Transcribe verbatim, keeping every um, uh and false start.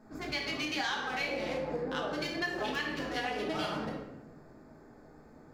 उसे कहते दीदी आप बड़े हैं, आप मुझे इतना सम्मान क्यों करा कि